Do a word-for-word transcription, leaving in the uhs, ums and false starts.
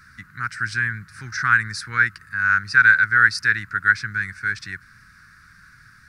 He much resumed full training this week. Um, he's had a, a very steady progression being a first year.